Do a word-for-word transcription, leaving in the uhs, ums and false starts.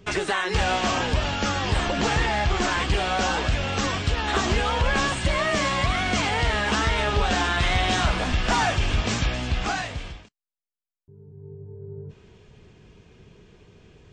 Cause I know wherever I go, I know where I stand. I am what I am. Hey! Hey!